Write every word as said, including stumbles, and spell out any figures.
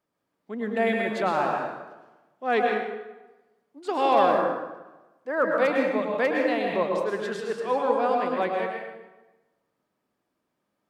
when you're naming a child. Like, it's hard. There are baby book, baby name books that are just, it's overwhelming. Like,